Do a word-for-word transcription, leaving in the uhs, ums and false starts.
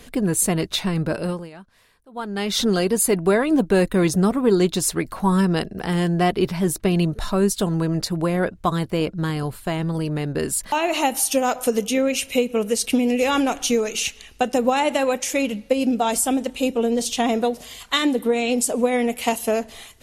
in the Senate chamber earlier. The One Nation leader said wearing the burqa is not a religious requirement and that it has been imposed on women to wear it by their male family members. I have stood up for the Jewish people of this community. I'm not Jewish, but the way they were treated, even by some of the people in this chamber and the Greens, wearing a kafir,